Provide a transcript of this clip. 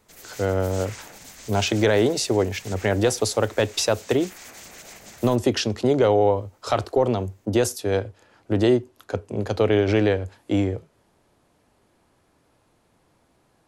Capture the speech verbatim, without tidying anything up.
к нашей героине сегодняшней. Например, «Детство сорок пять пятьдесят три». Нон-фикшн книга о хардкорном детстве людей, которые жили и